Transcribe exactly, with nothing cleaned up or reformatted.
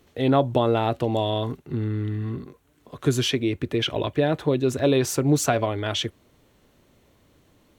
én abban látom a, mm, a közösségi építés alapját, hogy az először muszáj valami másik